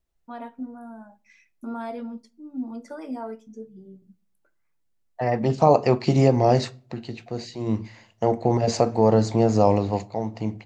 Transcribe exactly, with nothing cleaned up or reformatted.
morar numa, numa área muito, muito legal aqui do Rio. É, bem fala, eu queria mais, porque, tipo assim, não começa agora as minhas aulas, vou ficar um tempinho